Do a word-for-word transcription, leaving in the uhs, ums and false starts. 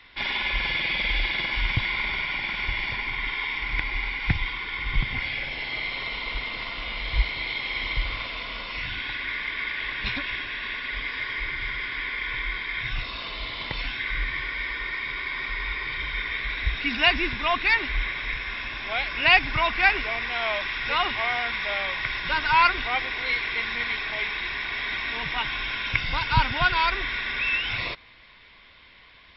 His leg is broken? What? Leg broken? Don't know. No? His arm though. That arm? Probably in many places. Oh fuck. What arm? One arm?